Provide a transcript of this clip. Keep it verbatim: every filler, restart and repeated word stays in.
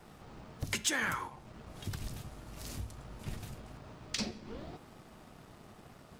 Ka-chow!